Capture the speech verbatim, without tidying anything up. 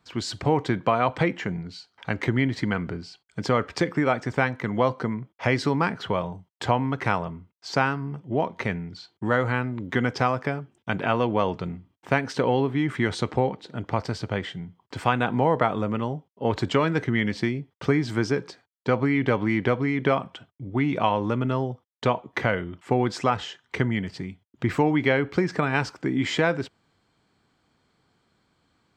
was supported by our patrons and community members, and so I'd particularly like to thank and welcome Hazel Maxwell, Tom McCallum, Sam Watkins, Rohan Gunatalika, and Ella Weldon. Thanks to all of you for your support and participation. To find out more about Liminal or to join the community, please visit www.weareliminal.co forward slash community. Before we go, please can I ask that you share this